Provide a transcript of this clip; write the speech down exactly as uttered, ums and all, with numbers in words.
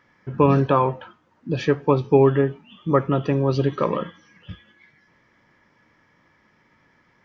It burnt out, the ship was boarded, but nothing was recovered.